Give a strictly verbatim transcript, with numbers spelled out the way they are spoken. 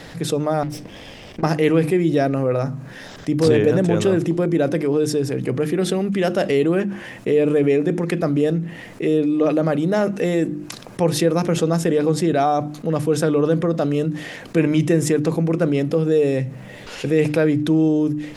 que son más, más héroes que villanos, ¿verdad? Tipo, sí, depende entiendo. mucho del tipo de pirata que vos desees ser. Yo prefiero ser un pirata héroe, eh, rebelde, porque también eh, la, la marina, eh, por ciertas personas sería considerada una fuerza del orden, pero también permiten ciertos comportamientos de, de esclavitud